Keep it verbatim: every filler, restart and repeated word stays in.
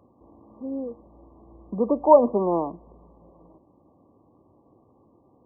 Да ты конченая.